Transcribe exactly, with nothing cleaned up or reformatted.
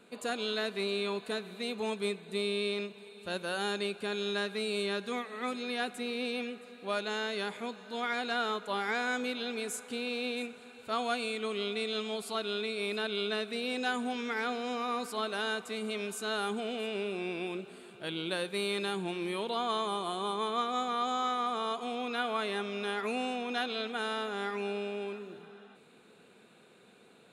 الذي يكذب بالدين فذلك الذي يدع اليتيم ولا يحض على طعام المسكين فويل للمصلين الذين هم عن صلاتهم ساهون الذين هم يراءون ويمنعون الماعون